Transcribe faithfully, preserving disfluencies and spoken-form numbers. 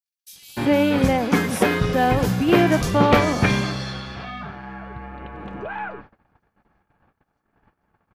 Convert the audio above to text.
Feeling so beautiful.